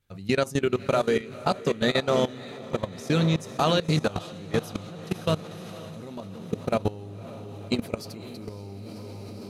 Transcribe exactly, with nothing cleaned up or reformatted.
výrazně do dopravy, a to nejenom dopravami silnic, ale i dalšími věcmi, například hromadnou dopravou, infrastrukturou,